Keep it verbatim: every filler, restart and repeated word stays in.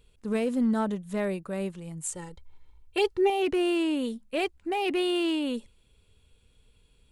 The raven nodded very gravely and said, "It may be! It may be!"